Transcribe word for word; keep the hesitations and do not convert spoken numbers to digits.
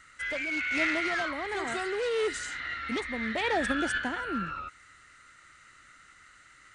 Está bien, bien medio la lona. ¡José Luis! ¿Y los bomberos? ¿Dónde están?